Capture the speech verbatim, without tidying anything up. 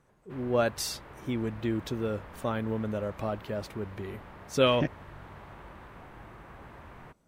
what he would do to the fine woman that our podcast would be. So